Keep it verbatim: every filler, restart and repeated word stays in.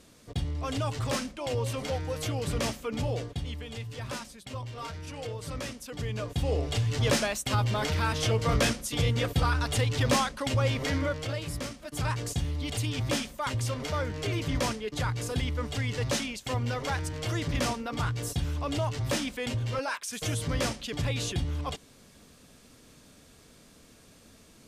I knock on doors of what was yours and often more. Even if your house is blocked like yours, I'm entering at four. You best have my cash or I'm empty in your flat. I take your microwave in replacement for tax. Your T V, fax on phone, leave you on your jacks. I leave them free the cheese from the rats creeping on the mats. I'm not thieving, relax, it's just my occupation. I